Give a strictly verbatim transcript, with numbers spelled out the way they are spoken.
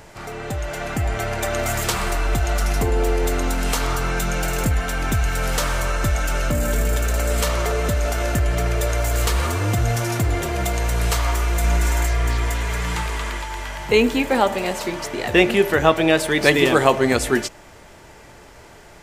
Thank you for helping us reach the Ebby. Thank you for helping us reach Thank the Thank you for helping us reach